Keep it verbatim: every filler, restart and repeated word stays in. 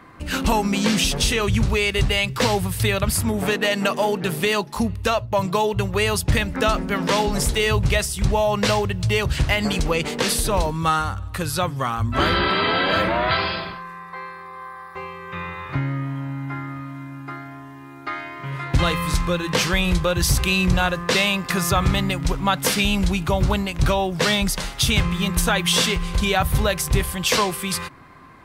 Homie, you should chill, you weirder than Cloverfield. I'm smoother than the old DeVille, cooped up on golden wheels, pimped up and rolling still. Guess you all know the deal. Anyway, it's all mine, cause I rhyme, right? right? Life is but a dream, but a scheme, not a thing. Cause I'm in it with my team, we gon' win it, gold rings. Champion type shit, yeah, I flex different trophies.